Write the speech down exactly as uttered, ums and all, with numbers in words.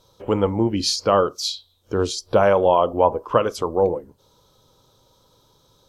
When the movie starts, there's dialogue while the credits are rolling.